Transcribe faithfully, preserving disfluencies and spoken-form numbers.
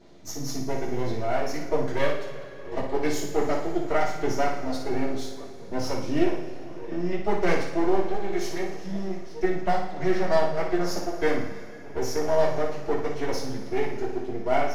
cento e cinquenta milhões de reais em concreto para poder suportar todo o tráfego pesado que nós teremos nessa via. E importante, por outro, todo investimento que, que tem impacto regional, não é apenas Sapopemba. Vai ser uma alavanca importante de geração de emprego, de oportunidades.